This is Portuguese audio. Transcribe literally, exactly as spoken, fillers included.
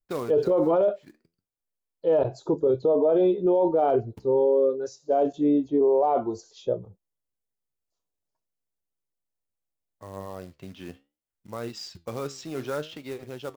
Então, eu tô agora... É, desculpa, eu tô agora em- no Algarve, tô na cidade de Lagos, que chama. Ah, entendi. Mas, aham, sim, eu já cheguei a viajar